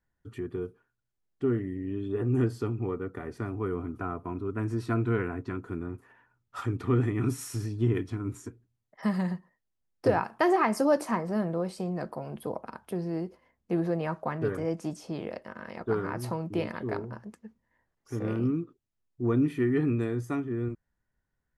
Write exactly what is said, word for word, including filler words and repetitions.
觉得对于人的生活的改善会有很大的帮助，但是相对来讲，可能很多人要失业这样子。对对啊，但是还是会产生很多新的工作啦，就是例如说你要管理这对些机器人啊，要帮它对，没充电啊，干嘛错，的，可所以能文学院的商学院。